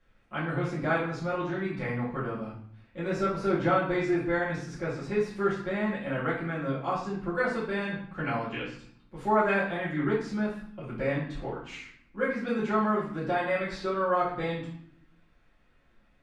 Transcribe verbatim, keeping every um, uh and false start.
I'm your host and guide on this metal journey, Daniel Cordova. In this episode, John Baisley of Baroness discusses his first band, and I recommend the Austin progressive band, Chronologist. Before that, I interview Rick Smith of the band Torch. Rick has been the drummer of the dynamic stoner rock band